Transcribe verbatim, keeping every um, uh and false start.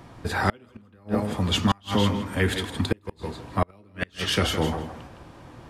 het huidige model van de smartphone heeft ontwikkeld, maar wel de meest succesvolle.